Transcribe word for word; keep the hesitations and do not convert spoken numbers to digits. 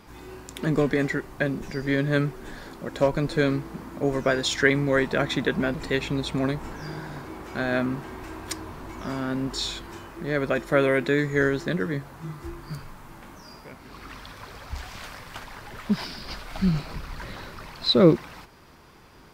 I'm going to be inter interviewing him or talking to him over by the stream where he actually did meditation this morning. Um, and yeah, without further ado, here is the interview. So